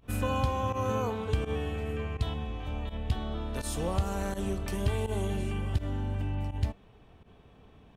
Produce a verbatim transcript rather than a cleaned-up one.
for me. That's why you came.